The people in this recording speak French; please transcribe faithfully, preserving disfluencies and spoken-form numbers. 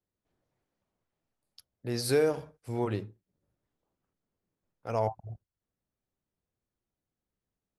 Les heures volées. Alors,